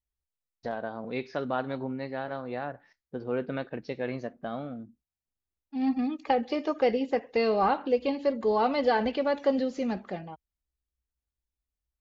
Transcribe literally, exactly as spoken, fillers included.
जा रहा हूँ, एक साल बाद में घूमने जा रहा हूँ यार, तो थोड़े तो मैं खर्चे कर ही सकता हूँ। हम्म हम्म खर्चे तो कर ही सकते हो आप, लेकिन फिर गोवा में जाने के बाद कंजूसी मत करना।